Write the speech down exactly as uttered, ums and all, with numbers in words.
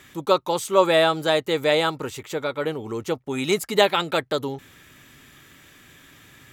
तुका कसलो व्यायाम जाय तें व्यायाम प्रशिक्षकाकडेन उलोवच्या पयलींच कित्याक आंग काडटा तूं?